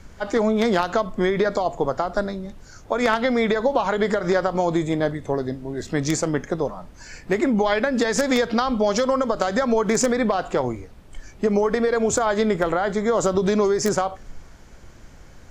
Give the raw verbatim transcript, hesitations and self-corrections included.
बातें हुई हैं, यहाँ का मीडिया तो आपको बताता नहीं है, और यहाँ के मीडिया को बाहर भी कर दिया था मोदी जी ने अभी थोड़े दिन इसमें जी समिट के दौरान। लेकिन बाइडन जैसे वियतनाम पहुंचे उन्होंने बता दिया मोदी से मेरी बात क्या हुई है। ये मोदी मेरे मुंह से आज ही निकल रहा है, क्योंकि असदुद्दीन ओवैसी साहब